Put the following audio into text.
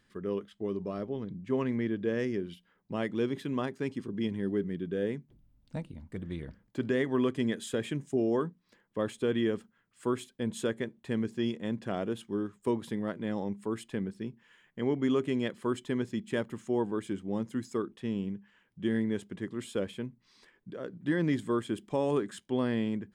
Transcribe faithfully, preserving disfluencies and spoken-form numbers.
for Adult Explore the Bible. And joining me today is Mike Livingston. Mike, thank you for being here with me today. Thank you. Good to be here. Today we're looking at session four of our study of First and Second Timothy and Titus. We're focusing right now on First Timothy, and we'll be looking at First Timothy chapter four, verses one through thirteen during this particular session. Uh, during these verses, Paul explained